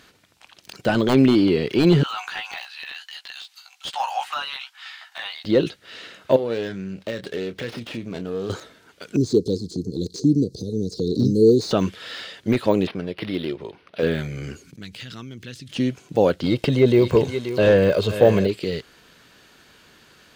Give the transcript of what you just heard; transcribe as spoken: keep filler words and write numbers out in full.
Der er en rimelig øh, enighed omkring at, et, et stort overfladeareal er ideelt, og øh, at øh, plastiktypen er noget, nu siger plastiktypen, eller typen af pakkemateriale, er noget, som mikroorganismerne kan lide at leve på. Øh, man kan ramme en plastiktype, hvor de ikke kan lide at leve på, øh, og så får man ikke... Øh,